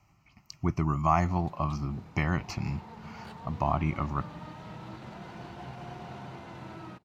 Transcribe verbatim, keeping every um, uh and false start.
with the revival of the baryton, a body of re-